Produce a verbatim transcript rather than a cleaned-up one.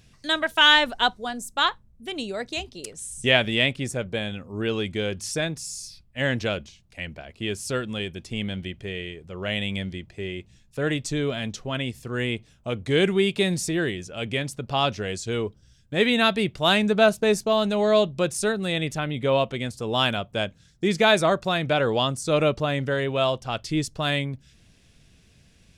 Number five, up one spot, the New York Yankees. Yeah, the Yankees have been really good since Aaron Judge came back. He is certainly the team M V P, the reigning M V P. thirty-two and twenty-three, a good weekend series against the Padres, who maybe not be playing the best baseball in the world, but certainly anytime you go up against a lineup that these guys are playing better. Juan Soto playing very well, Tatis playing